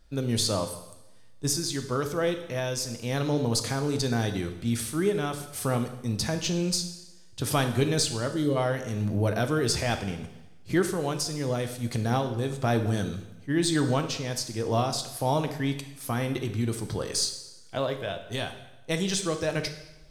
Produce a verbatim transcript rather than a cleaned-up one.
them yourself. This is your birthright as an animal most commonly denied you. Be free enough from intentions to find goodness wherever you are in whatever is happening. Here for once in your life, you can now live by whim. Here's your one chance to get lost, fall in a creek, find a beautiful place. I like that. Yeah. And he just wrote that in a... Tr-